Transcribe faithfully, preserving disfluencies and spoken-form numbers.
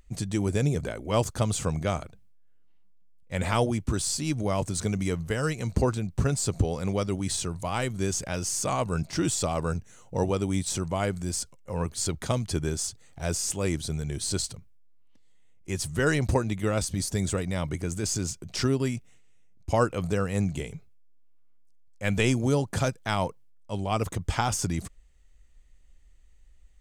to do with any of that. Wealth comes from God. And how we perceive wealth is going to be a very important principle in whether we survive this as sovereign, true sovereign, or whether we survive this or succumb to this as slaves in the new system. It's very important to grasp these things right now because this is truly part of their end game. And they will cut out a lot of capacity